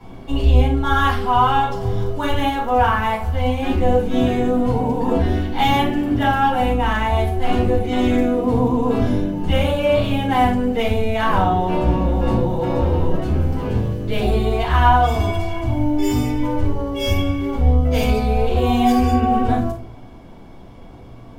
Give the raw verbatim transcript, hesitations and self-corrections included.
In my heart, whenever I think of you, and darling, I think of you day in and day out, day out, day in.